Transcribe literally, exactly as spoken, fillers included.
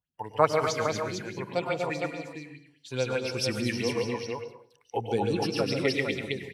Πρωτάθλημα στην Ελλάδα, ο Μπελούτσι τα είχε